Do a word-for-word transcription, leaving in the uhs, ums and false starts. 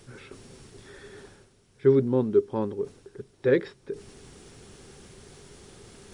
Je vous demande de prendre le texte